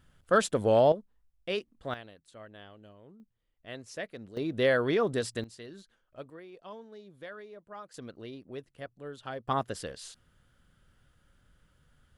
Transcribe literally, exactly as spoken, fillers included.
First of all, eight planets are now known, and secondly, their real distances agree only very approximately with Kepler's hypothesis.